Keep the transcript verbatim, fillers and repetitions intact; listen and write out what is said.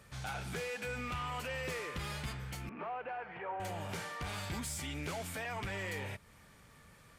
avait demandé mode avion ou sinon fermé.